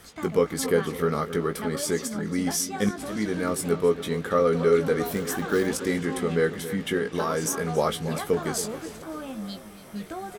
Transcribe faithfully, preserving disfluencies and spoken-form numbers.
The book is scheduled for an October twenty-sixth release. In a tweet announcing the book, Giancarlo noted that he thinks the greatest danger to America's future lies in Washington's focus